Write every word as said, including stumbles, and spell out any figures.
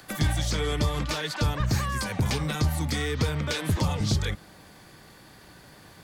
fühlt sich schön und leicht an, die Zeit bewundern zu geben, wenn's Punch denkt.